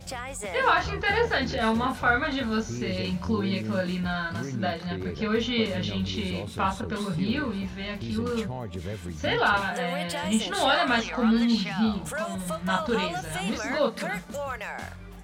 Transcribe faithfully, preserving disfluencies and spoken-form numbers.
Eu acho interessante, é uma forma de você incluir aquilo ali na, na cidade, né? Porque hoje a gente passa pelo rio e vê aquilo, sei lá, é, a gente não olha mais como um rio, como natureza, é um esgoto, né?